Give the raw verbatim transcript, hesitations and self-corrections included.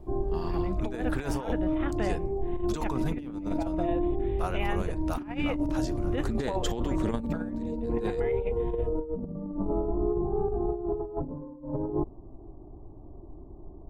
아, 근데 그래서 이제 무조건 생기면은 저는 말을 걸어야겠다라고 다짐을 하는. 근데 저도 그런 경우들이 있는데